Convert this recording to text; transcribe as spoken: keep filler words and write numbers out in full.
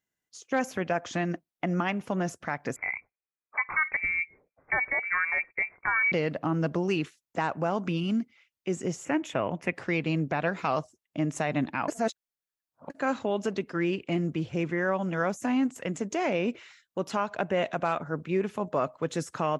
stress reduction, and mindfulness practice on the belief that well-being is essential to creating better health inside and out. Jessica holds a degree in behavioral neuroscience, and today we'll talk a bit about her beautiful book, which is called